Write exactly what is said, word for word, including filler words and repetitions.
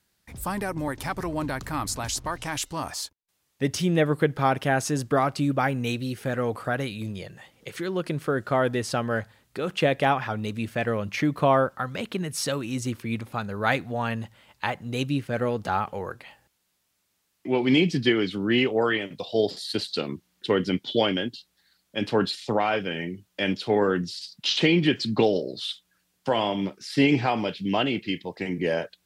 Find out more at CapitalOne.com slash SparkCashPlus. The Team Never Quit podcast is brought to you by Navy Federal Credit Union. If you're looking for a car this summer, go check out how Navy Federal and TrueCar are making it so easy for you to find the right one at Navy Federal dot org. What we need to do is reorient the whole system towards employment and towards thriving and towards change its goals from seeing how much money people can get